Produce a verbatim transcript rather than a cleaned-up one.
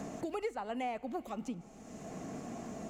กูไม่ได้สารแหน่กูพูดความจริง